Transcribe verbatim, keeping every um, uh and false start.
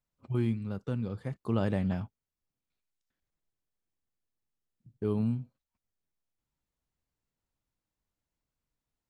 Huyền là tên gọi khác của loại đàn nào? Đúng.